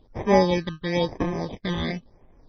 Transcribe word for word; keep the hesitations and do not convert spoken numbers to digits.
slowly the boys will sky.